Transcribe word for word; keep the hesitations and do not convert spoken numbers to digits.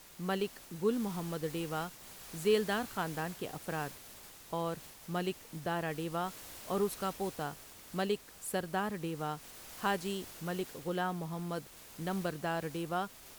ملک گل محمد ڈیوہ ذیلدار خاندان کے افراد اور ملک دارا ڈیوہ اور اس کا پوتا ملک سردار ڈیوہ حاجی ملک غلام محمد نمبردار ڈیوہ